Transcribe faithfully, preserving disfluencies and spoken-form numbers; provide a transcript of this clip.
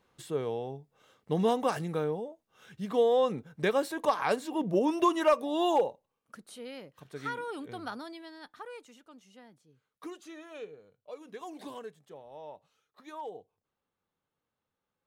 있어요. 너무한 거 아닌가요? 이건 내가 쓸 거 안 쓰고 모은 돈이라고. 그치. 갑자기 하루 용돈 예. 만 원이면 하루에 주실 건 주셔야지. 그렇지. 아 이건 내가 울컥하네 진짜. 그게요.